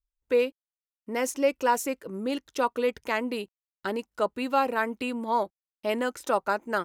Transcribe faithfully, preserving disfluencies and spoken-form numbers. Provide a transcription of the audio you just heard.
पेय, Nestle classic milk chocolate candy आनी कपिवा रानटी म्होंव हे नग स्टॉकांत ना